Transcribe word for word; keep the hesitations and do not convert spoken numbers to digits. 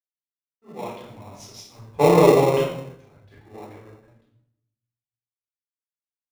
Water masses are polar water and Antarctic water.